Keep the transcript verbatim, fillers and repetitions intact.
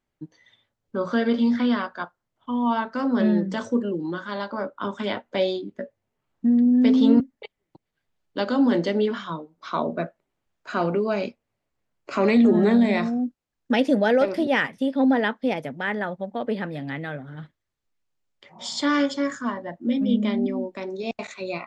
หนูเคยไปทิ้งขยะกับพ่อก็เหมือนอืมจะขุดหลุมนะคะแล้วก็แบบเอาขยะไปแบบอืไปทิ้งมแล้วก็เหมือนจะมีเผาเผาแบบเผาด้วยเผาในหอ๋ลุมนั่นเลยอะอค่ะหมายถึงว่ารถขยะแต่ที่เขามารับขยะจากบ้านเราเขาก็เอาไปทำอย่างนั้นเอาเหรอคะใช่ใช่ค่ะแบบไม่อืมีการโยงมการแยกขยะ